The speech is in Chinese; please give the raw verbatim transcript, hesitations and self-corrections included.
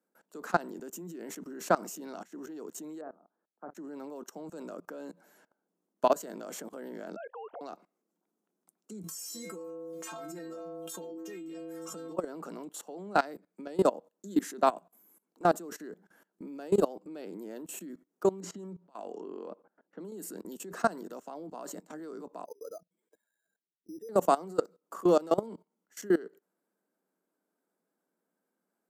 就看你的经纪人是不是上心了，是不是有经验了，他是不是能够充分的跟保险的审核人员来沟通了。第七个常见的错误，这一点很多人可能从来没有意识到，那就是没有每年去更新保额。什么意思？你去看你的房屋保险，它是有一个保额的。你这个房子可能是